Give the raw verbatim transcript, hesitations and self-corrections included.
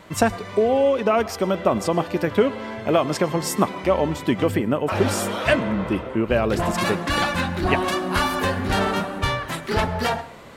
Og i dag skal vi danse om arkitektur, eller vi skal i hvert fall snakke om stygge og fine og fullstendig urealistiske ting. Ja. Ja.